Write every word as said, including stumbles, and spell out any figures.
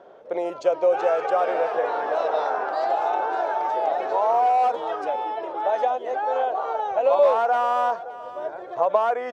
अपनी जद्दोजहद जारी रखें। और हमारा हमारी